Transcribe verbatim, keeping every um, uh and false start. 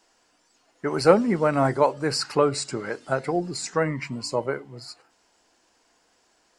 It was only when I got this close to it that all the strangeness of it was...